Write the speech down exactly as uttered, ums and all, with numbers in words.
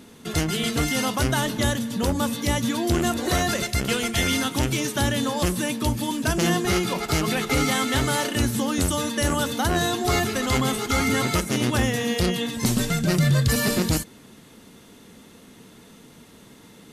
Y no quiero apantallar, no más que hay una plebe que hoy me vino a conquistar. No se confunda mi amigo, no creas que ya me amarré. Soy soltero hasta la muerte, no más que hoy me apacigüé.